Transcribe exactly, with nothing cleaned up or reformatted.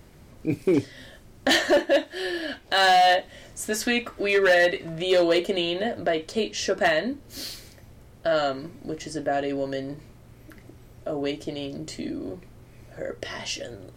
uh, so this week we read The Awakening by Kate Chopin, um, which is about a woman awakening to her passion.